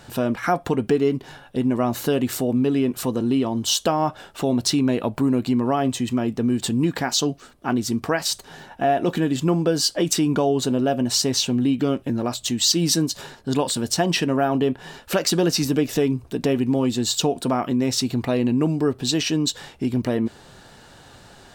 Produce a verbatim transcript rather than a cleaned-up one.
Firm have put a bid in, in around thirty-four million for the Lyon star, former teammate of Bruno Guimaraes, who's made the move to Newcastle and is impressed. Uh, looking at his numbers, eighteen goals and eleven assists from Ligue one in the last two seasons. There's lots of attention around him. Flexibility is the big thing that David Moyes has talked about in this. He can play in a number of positions. He can play in